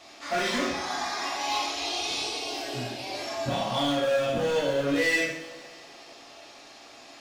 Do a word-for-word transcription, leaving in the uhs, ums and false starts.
പഠിക്കൂ. പാറ പോലെ